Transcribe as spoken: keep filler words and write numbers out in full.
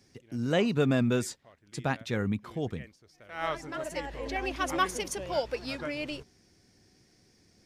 Labour members to back Jeremy Corbyn. Jeremy has massive support, but you really...